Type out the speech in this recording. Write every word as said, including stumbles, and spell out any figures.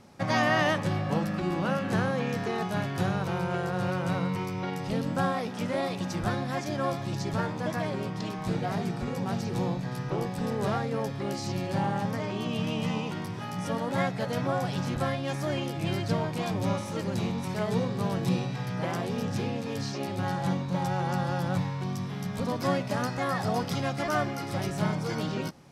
僕は泣いてたから券売機で一番端の一番高い切符が行く街を僕はよく知らない。その中でも一番安い入場券をすぐに使うのに大事にしまった。程遠い肩大きなカバン改札に